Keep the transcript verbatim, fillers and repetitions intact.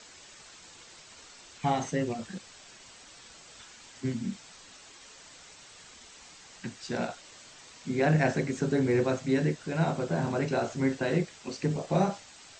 हाँ सही बात है। हम्म हम्म। अच्छा। यार ऐसा किस्सा तो मेरे पास भी है, देख ना, पता है हमारे क्लासमेट था एक, उसके पापा